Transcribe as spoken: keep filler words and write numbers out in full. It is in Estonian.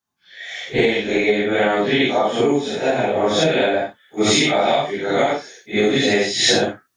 Eelkõige ei pööranud riik absoluutselt tähelepanu sellele, kui sigade Aafrika katk jõudis Eestisse.